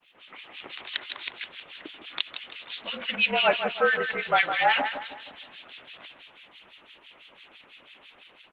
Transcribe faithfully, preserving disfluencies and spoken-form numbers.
Most of you know I prefer to do my rest.